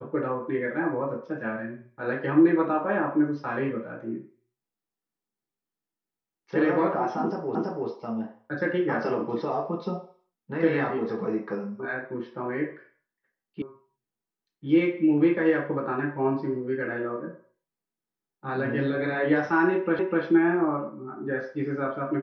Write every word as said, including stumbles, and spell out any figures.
आपको डाउट नहीं कर रहे हैं, बहुत अच्छा जा रहे हैं। हालांकि हम नहीं बता पाए, आपने तो सारे ही बता दिए। चलो चलो एक अब और एक आसान पूछूं। सा पूछ सा पूछता हूँ मैं। अच्छा ठीक है, हाँ आप चलो पूछिए। पूछो, आप पूछो। नहीं नहीं, चलिए आप ठीक है, पूछो, कोई दिक्कत नहीं। मैं पूछता हूँ एक। ये एक मूवी का ही आपको बताना है, कौन सी मूवी का डायलॉग है। हालांकि हम्म। लग रहा है ये आसान ही प्रश्न प्रश्न है, और हाँ, जैसे जिस हिसाब से आपने